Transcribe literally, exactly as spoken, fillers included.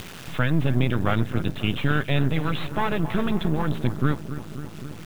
Friends had made a run for the teacher, and they were spotted coming towards the group.